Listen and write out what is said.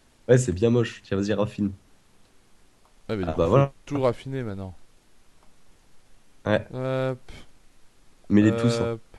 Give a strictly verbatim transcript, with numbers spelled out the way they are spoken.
Ouais, c'est bien moche. Tiens, vas-y, raffine. Ouais, mais du Ah coup, bah faut voilà. tout raffiner maintenant. Ouais, Hop, mets-les tous, hein. hop.